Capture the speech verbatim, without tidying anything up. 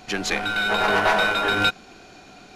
Agency.